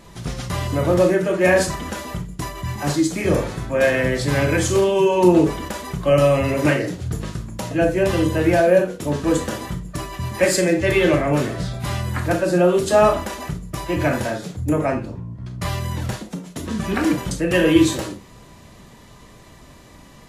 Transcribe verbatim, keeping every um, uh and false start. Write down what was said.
Mejor concierto que has asistido, pues en el Resu con los Mayas. ¿Qué canción te gustaría haber compuesto? El Cementerio de los Ramones. ¿Cantas en la ducha? ¿Qué cantas? No canto. Extender de Jason.